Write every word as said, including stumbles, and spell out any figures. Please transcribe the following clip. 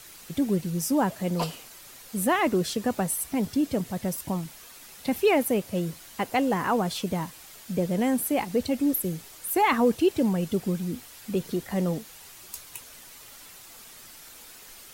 Maiduguri zuwa Kano. Za a doshi gabas kan titin Fataskum. Tafiyar zai kai aƙalla awa shida. Daga nan sai a bi ta Dutse, sai a hau titin Maiduguri da ke Kano.